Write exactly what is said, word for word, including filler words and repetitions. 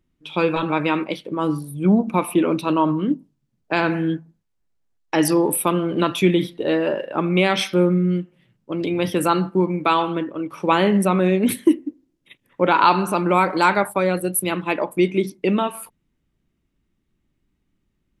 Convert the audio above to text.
toll waren, weil wir haben echt immer super viel unternommen. Ähm, also von natürlich äh, am Meer schwimmen und irgendwelche Sandburgen bauen mit, und Quallen sammeln oder abends am Lag- Lagerfeuer sitzen. Wir haben halt auch wirklich immer